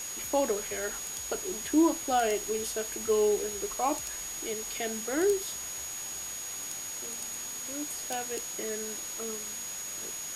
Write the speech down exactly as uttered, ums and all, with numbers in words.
photo here. But to apply it, we just have to go in the crop in Ken Burns. Let's have it in um,